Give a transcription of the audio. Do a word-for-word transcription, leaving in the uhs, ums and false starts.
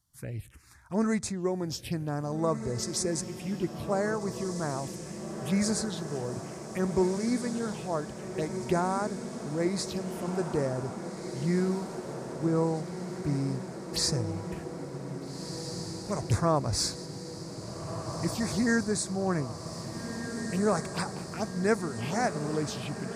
faith. I want to read to you Romans ten nine. I love this. It says, if you declare with your mouth Jesus is Lord and believe in your heart that God raised him from the dead, you will be saved. What a promise. If you're here this morning and you're like, I, I've never had a relationship with